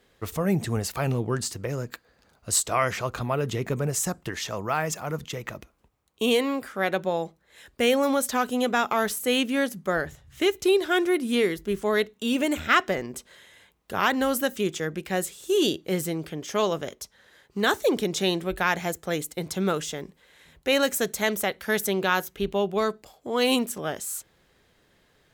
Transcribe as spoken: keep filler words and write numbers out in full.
referring to in his final words to Balak, a star shall come out of Jacob and a scepter shall rise out of Jacob. Incredible. Balaam was talking about our Savior's birth fifteen hundred years before it even happened. God knows the future because he is in control of it. Nothing can change what God has placed into motion. Balak's attempts at cursing God's people were pointless.